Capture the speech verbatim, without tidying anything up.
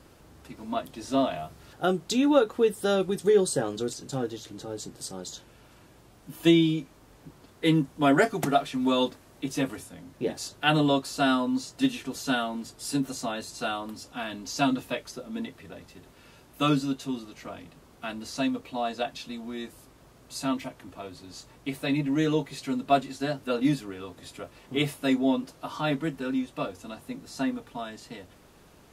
people might desire. Um, do you work with uh, with real sounds, or is it entirely digital, entirely synthesised? The in my record production world, it's everything. Yes, analog sounds, digital sounds, synthesised sounds, and sound effects that are manipulated. Those are the tools of the trade, and the same applies actually with soundtrack composers. If they need a real orchestra and the budget's there, they'll use a real orchestra. Mm. If they want a hybrid, they'll use both, and I think the same applies here.